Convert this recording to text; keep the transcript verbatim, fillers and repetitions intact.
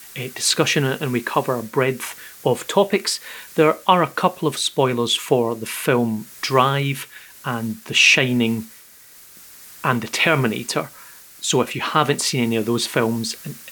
uh, discussion and we cover a breadth of topics. There are a couple of spoilers for the film Drive and The Shining and The Terminator. So if you haven't seen any of those films,